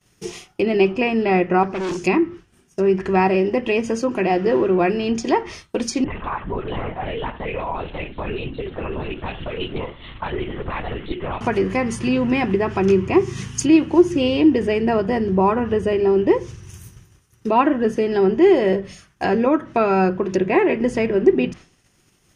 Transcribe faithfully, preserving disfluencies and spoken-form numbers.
இந்த நெக்லைனில் ட்ரா பண்ணியிருக்கேன். ஸோ இதுக்கு வேறு எந்த ட்ரேசஸும் கிடையாது. ஒரு ஒன் இன்ச்சில் ஒரு சின்ன பண்ணியிருக்கேன். அந்த ஸ்லீவுமே அப்படி தான் பண்ணியிருக்கேன். ஸ்லீவுக்கும் சேம் டிசைன் தான் வந்து அந்த பார்டர் டிசைனில் வந்து பார்டர் டிசைனில் வந்து லோட் கொடுத்துருக்கேன். ரெண்டு சைடு வந்து பீட்